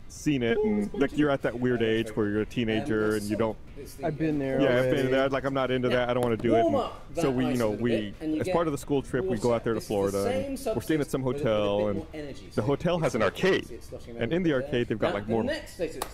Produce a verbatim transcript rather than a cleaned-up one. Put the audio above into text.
seen it, and like you're at that weird age where you're a teenager and you don't. I've been there. Yeah, already. I've been there. Like I'm not into that. I don't want to do it. And so we, you know, we as part of the school trip, we go out there to Florida. And we're staying at some hotel, and the hotel has an arcade, and in the arcade they've got like more